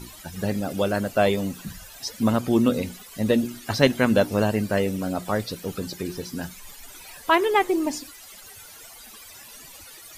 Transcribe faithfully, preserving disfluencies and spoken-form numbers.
Dahil nga wala na tayong mga puno eh. And then, aside from that, wala rin tayong mga parks at open spaces na. Paano natin mas